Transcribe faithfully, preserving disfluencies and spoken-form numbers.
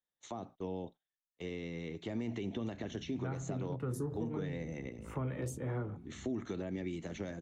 fatto eh, chiaramente intorno a calcio cinque, Nach che è stato comunque il fulcro della mia vita, cioè